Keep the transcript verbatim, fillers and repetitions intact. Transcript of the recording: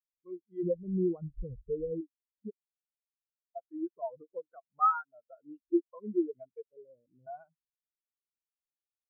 บางทีเนี่ยมันมีวันเกิดด้วยตีสองทุกคนกลับบ้านอ่ะแต่อันนี้กูต้องอยู่อย่างนั้นไปตลอดนะ